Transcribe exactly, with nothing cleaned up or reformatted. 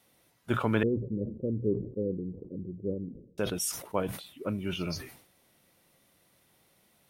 The combination of tempo recordings on the drum set is quite unusual.